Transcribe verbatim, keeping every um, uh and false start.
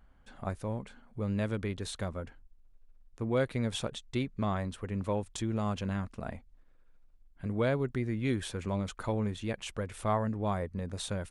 I thought, will never be discovered. The working of such deep mines would involve too large an outlay. And where would be the use as long as coal is yet spread far and wide near the surface?